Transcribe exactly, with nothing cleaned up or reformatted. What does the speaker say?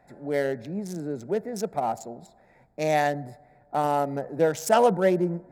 where Jesus is with his apostles, and um, they're celebrating